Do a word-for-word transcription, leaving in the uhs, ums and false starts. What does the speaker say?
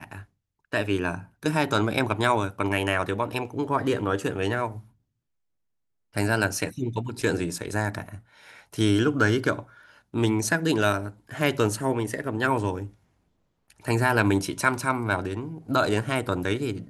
À, tại vì là cứ hai tuần bọn em gặp nhau rồi, còn ngày nào thì bọn em cũng gọi điện nói chuyện với nhau, thành ra là sẽ không có một chuyện gì xảy ra cả. Thì lúc đấy kiểu mình xác định là hai tuần sau mình sẽ gặp nhau rồi, thành ra là mình chỉ chăm chăm vào đến đợi đến hai tuần đấy thì